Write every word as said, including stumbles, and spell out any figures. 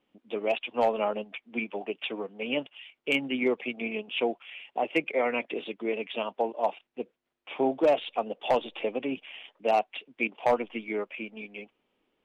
the rest of Northern Ireland, we voted to remain in the European Union. So I think Earnacht is a great example of the progress and the positivity that being part of the European Union